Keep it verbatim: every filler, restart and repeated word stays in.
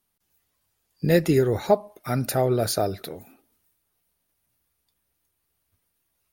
Ne diru hop antaŭ la salto.